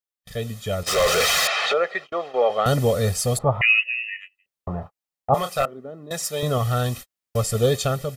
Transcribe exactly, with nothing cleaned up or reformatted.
خیلی جذابه، چرا که جو واقعا با احساس و اما تقریبا نصف این آهنگ با صدای چند تا